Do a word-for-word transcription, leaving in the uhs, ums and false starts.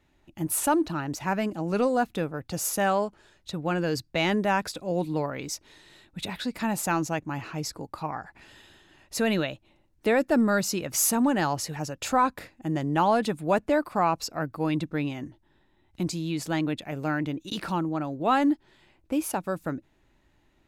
And sometimes having a little left over to sell to one of those bandaxed old lorries, which actually kind of sounds like my high school car. So anyway, they're at the mercy of someone else who has a truck and the knowledge of what their crops are going to bring in. And to use language I learned in Econ one oh one, they suffer from